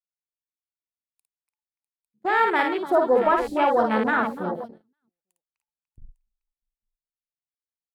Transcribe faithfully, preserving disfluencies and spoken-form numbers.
Ghana ne Togo bɔhyia wɔ Nana Afo.